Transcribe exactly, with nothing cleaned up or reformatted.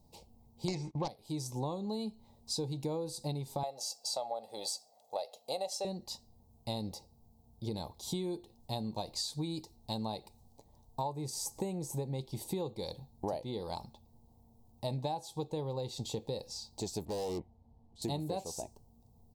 He's right. He's lonely, so he goes and he finds someone who's like innocent and, you know, cute and like sweet and like all these things that make you feel good right. to be around. And that's what their relationship is. Just a very superficial and that's, thing.